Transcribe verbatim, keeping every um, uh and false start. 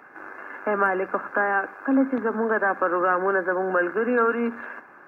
اے مالک خدایا کله چې زمونږ دا پروګرامونه زمونږ ملګري اوري